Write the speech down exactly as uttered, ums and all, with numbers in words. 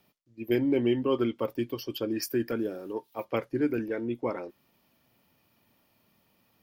Divenne membro del Partito Socialista Italiano a partire dagli anni quaranta.